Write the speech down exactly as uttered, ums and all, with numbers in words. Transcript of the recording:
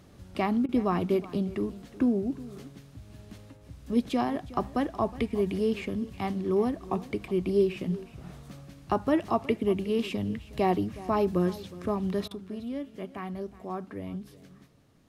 can be divided into two, which are upper optic radiation and lower optic radiation. Upper optic radiation carry fibers from the superior retinal quadrants